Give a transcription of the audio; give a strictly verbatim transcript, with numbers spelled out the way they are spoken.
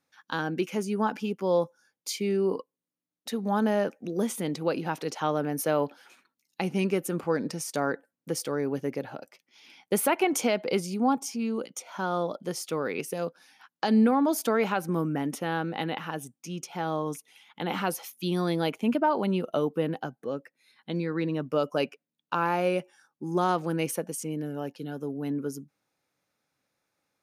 um, because you want people to to want to listen to what you have to tell them. And so I think it's important to start the story with a good hook. The second tip is you want to tell the story. So a normal story has momentum and it has details and it has feeling. Like think about when you open a book and you're reading a book. Like I love when they set the scene and they're like, you know, the wind was